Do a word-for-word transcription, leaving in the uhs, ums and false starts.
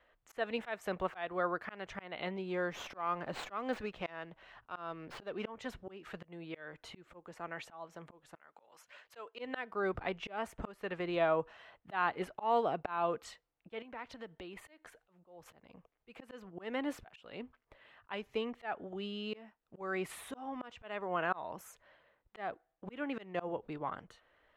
seventy-five Simplified, where we're kind of trying to end the year strong, as strong as we can, um, so that we don't just wait for the new year to focus on ourselves and focus on our goals. So in that group, I just posted a video that is all about getting back to the basics of goal setting. Because as women especially, I think that we worry so much about everyone else that we don't even know what we want.